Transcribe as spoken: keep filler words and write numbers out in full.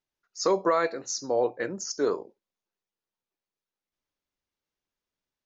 So bright and small and still.